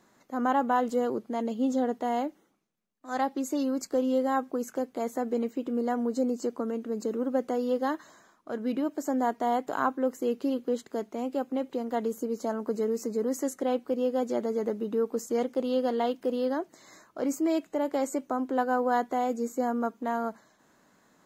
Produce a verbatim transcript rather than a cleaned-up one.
तो हमारा बाल जो है उतना नहीं झड़ता है और आप इसे यूज करिएगा। आपको इसका कैसा बेनिफिट मिला मुझे नीचे कमेंट में जरूर बताइएगा। और वीडियो पसंद आता है तो आप लोग से एक ही रिक्वेस्ट करते हैं कि अपने प्रियंका डीसीबी चैनल को जरूर से जरूर सब्सक्राइब करिएगा, ज्यादा से ज्यादा वीडियो को शेयर करिएगा, लाइक करिएगा। और इसमें एक तरह का ऐसे पंप लगा हुआ आता है जिससे हम अपना